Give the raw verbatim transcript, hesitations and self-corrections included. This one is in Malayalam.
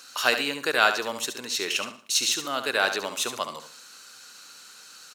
ഹരിയങ്ക രാജവംശത്തിനു ശേഷം ശിശുനാഗ രാജവംശം വന്നു.